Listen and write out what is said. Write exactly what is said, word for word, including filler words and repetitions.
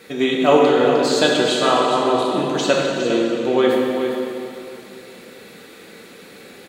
The elder at the center smiles almost imperceptibly. The boy